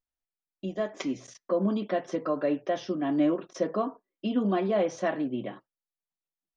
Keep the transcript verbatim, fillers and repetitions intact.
Idatziz komunikatzeko gaitasuna neurtzeko hiru maila ezarri dira.